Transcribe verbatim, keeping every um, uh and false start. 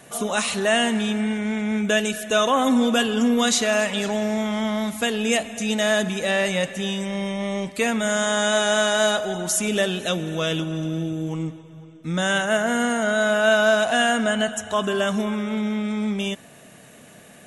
أحلام بل افتراه بل هو شاعر فليأتنا بآية كما أرسل الأولون ما آمنت قبلهم من